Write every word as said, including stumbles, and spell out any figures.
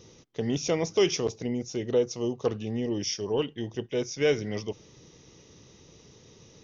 Комиссия настойчиво стремится играть свою координирующую роль и укреплять связи между